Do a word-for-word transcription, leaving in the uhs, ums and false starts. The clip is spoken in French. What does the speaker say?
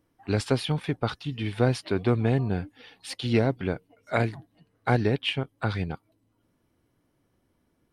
La station fait partie du vaste domaine skiable Aletsch Arena.